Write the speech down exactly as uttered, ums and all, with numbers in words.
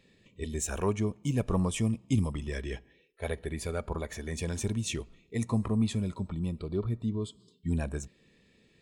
el desarrollo y la promoción inmobiliaria, caracterizada por la excelencia en el servicio, el compromiso en el cumplimiento de objetivos y una des